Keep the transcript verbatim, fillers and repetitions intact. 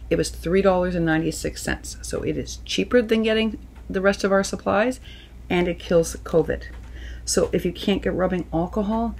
it was three dollars and ninety-six cents. So it is cheaper than getting the rest of our supplies, and it kills COVID. So if you can't get rubbing alcohol,